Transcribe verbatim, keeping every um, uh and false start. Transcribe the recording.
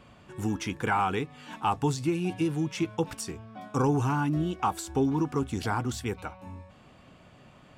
Vůči králi a později i vůči obci, rouhání a vzpouru proti řádu světa.